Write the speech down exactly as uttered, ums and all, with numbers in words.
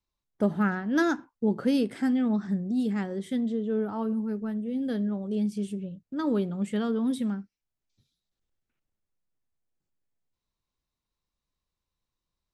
的话，那我可以看那种很厉害的，甚至就是奥运会冠军的那种练习视频，那我也能学到东西吗？